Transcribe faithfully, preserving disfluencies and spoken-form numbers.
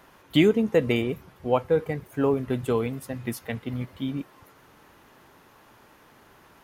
During the day, water can flow into joints and discontinuity.